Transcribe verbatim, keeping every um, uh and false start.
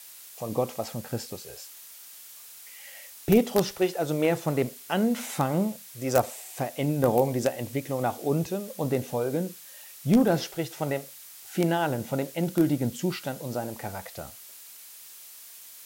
von Gott, was von Christus ist. Petrus spricht also mehr von dem Anfang dieser Veränderung, dieser Entwicklung nach unten und den Folgen. Judas spricht von dem finalen, von dem endgültigen Zustand und seinem Charakter.